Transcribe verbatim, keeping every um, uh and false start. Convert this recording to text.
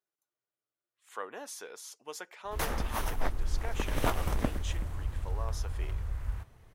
Phronesis was a common topic of discussion in ancient Greek philosophy.